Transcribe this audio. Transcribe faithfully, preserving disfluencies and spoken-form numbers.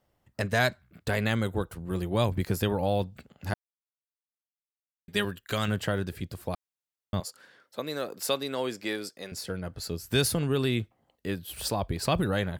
And that dynamic worked really well because they were all they were gonna try to defeat the Flash. Else something something always gives in certain episodes. This one really is sloppy, sloppy writing.